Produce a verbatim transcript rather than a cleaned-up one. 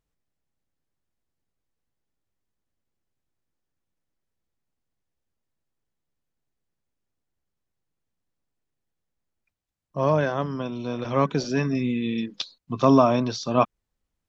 اه يا عم، ال- الإهراق الذهني مطلع عيني الصراحة.